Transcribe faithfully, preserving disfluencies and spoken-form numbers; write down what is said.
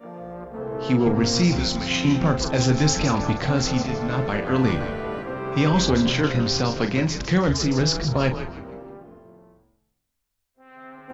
He will receive his machine parts as a discount because he did not buy early. He also insured himself against currency risk by